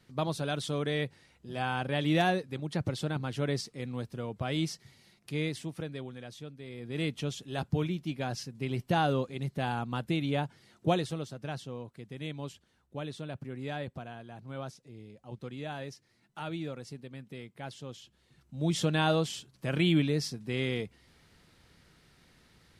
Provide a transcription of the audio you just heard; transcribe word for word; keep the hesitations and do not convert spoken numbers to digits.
Vamos a hablar sobre la realidad de muchas personas mayores en nuestro país que sufren de vulneración de derechos, las políticas del Estado en esta materia, cuáles son los atrasos que tenemos, cuáles son las prioridades para las nuevas eh, autoridades. Ha habido recientemente casos muy sonados, terribles, de